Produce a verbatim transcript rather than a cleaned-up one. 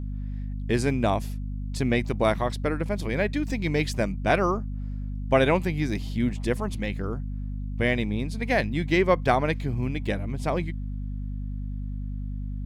is enough to make the Blackhawks better defensively. And I do think he makes them better, but I don't think he's a huge difference maker by any means. And again, you gave up Dominic Kahun to get him. It's not like you...